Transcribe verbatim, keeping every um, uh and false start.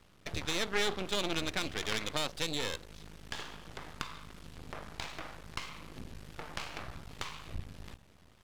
Practically every open tournament in the country during the past ten years.